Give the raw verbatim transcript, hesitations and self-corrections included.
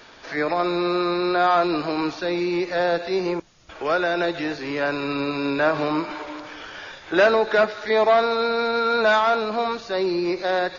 لنكفرن عنهم سيئاتهم ولنجزينهم لنكفرن عنهم سيئاتهم